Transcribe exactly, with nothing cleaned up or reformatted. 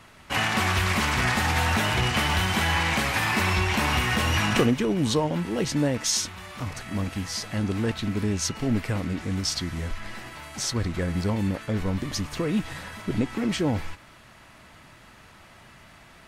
Johnny Jules on Later Next, Arctic Monkeys, and the legend that is Paul McCartney in the studio. Sweaty goings on over on B B C Three with Nick Grimshaw.